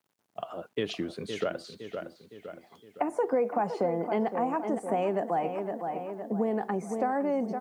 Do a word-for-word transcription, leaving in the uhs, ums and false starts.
uh, issues and stress. And stress, and stress. That's a great question. And I have to say that, like, when I started